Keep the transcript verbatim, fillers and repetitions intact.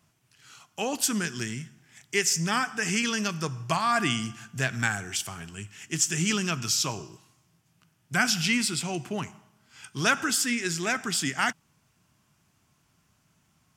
Ultimately, it's not the healing of the body that matters finally. It's the healing of the soul. That's Jesus' whole point. Leprosy is leprosy. I